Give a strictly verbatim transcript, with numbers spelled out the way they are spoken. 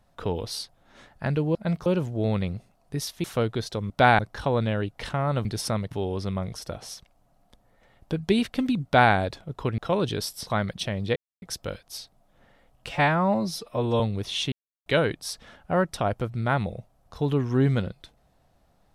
course, and a word and word of warning. This focused on bad culinary carnival to some extent amongst us. But beef can be bad, according to ecologists, climate change experts. Cows, along with sheep and goats, are a type of mammal called a ruminant.